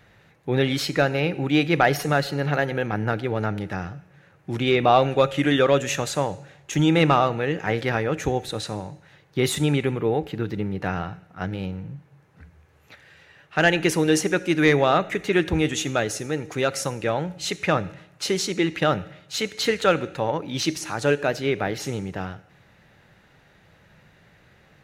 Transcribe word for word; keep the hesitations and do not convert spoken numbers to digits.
오늘 이 시간에 우리에게 말씀하시는 하나님을 만나기 원합니다. 우리의 마음과 귀를 열어주셔서 주님의 마음을 알게 하여 주옵소서. 예수님 이름으로 기도드립니다. 아멘. 하나님께서 오늘 새벽 기도회와 큐티를 통해 주신 말씀은 구약성경 시편 칠십일 편 십칠 절부터 이십사 절까지의 말씀입니다.